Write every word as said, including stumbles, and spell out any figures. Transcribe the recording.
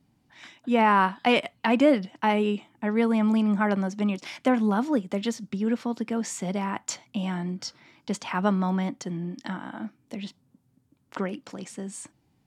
Yeah, I I did. I I really am leaning hard on those vineyards. They're lovely. They're just beautiful to go sit at and just have a moment, and uh, they're just great places.